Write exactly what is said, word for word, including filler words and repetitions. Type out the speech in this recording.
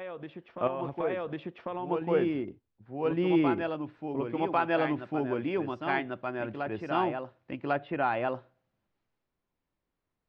deixa eu te falar oh, uma Rafael, coisa. deixa eu te falar uma Vou coisa. Ali, Vou ali, uma panela no fogo ali, uma panela no fogo ali, uma carne na panela de pressão, tem que ir lá tirar ela. Tem que ir lá tirar ela.